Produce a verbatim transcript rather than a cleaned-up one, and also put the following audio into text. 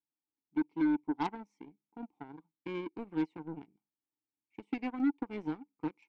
Des clés pour avancer, comprendre et œuvrer sur vous-même. Je suis Véronique Thorezin, coach,